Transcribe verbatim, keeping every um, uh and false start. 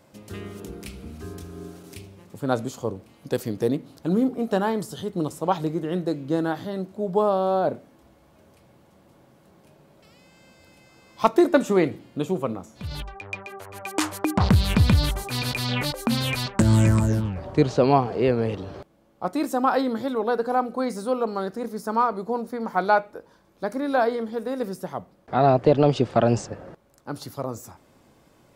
وفي ناس بيشخروا، انت فهمتني؟ المهم انت نايم صحيت من الصباح لقيت عندك جناحين كبار، حطير تمشي وين؟ نشوف الناس. اطير سماء اي محل. اطير سماء اي محل، والله ده كلام كويس. الزول لما يطير في السماء بيكون في محلات، لكن الا اي محل ده اللي في السحاب. انا اطير نمشي في فرنسا. امشي فرنسا.